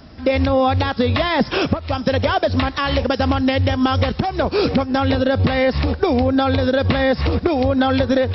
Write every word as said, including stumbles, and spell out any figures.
They know that's a yes, but come to the garbage man, I lick better money, them I get come now. Come down, little place, do no little place, do no little